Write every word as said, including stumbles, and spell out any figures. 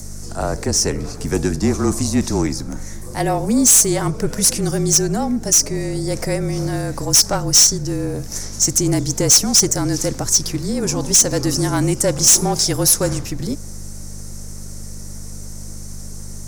à Cassel, qui va devenir l'Office du tourisme. Alors oui, c'est un peu plus qu'une remise aux normes parce qu'il y a quand même une grosse part aussi de... C'était une habitation, c'était un hôtel particulier. Aujourd'hui, ça va devenir un établissement qui reçoit du public.